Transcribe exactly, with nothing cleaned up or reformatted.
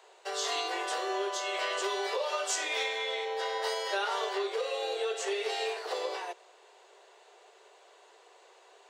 记住，记住过去，当我拥有最后爱。